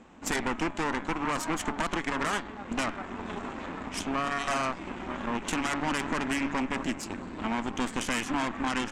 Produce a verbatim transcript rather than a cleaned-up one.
Ți-ai bătut recordul la slăți cu patru kilograme? Da. Și la uh, cel mai bun record din competiție. Am avut o sută șaizeci și nouă, acum are